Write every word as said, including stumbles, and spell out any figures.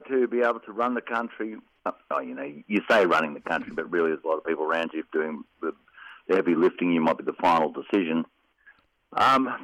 to be able to run the country. Oh, you know, you say running the country, but really there's a lot of people around you doing the heavy lifting. You might be the final decision. Um,